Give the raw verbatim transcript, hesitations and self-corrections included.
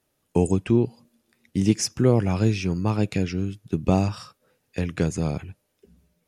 Au retour, il explore la région marécageuse de Bahr el Ghazal.